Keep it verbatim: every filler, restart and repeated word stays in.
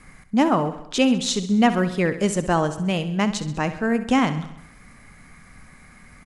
No, James should never hear Isabella's name mentioned by her again.